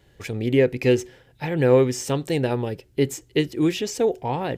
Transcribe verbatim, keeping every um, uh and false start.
social media because I don't know, it was something that I'm like, it's it, it was just so odd.